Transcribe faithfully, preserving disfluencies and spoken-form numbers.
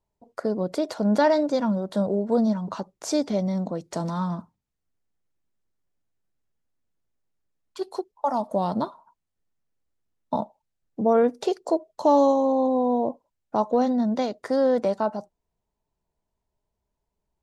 그 뭐지? 전자레인지랑 요즘 오븐이랑 같이 되는 거 있잖아. 티쿠퍼라고 하나? 어, 멀티쿠커라고 했는데 그 내가 봤